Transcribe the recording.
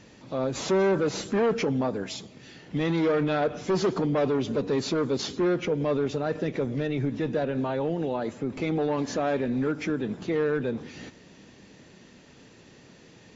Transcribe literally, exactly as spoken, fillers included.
uh, serve as spiritual mothers. Many are not physical mothers, but they serve as spiritual mothers, and I think of many who did that in my own life, who came alongside and nurtured and cared and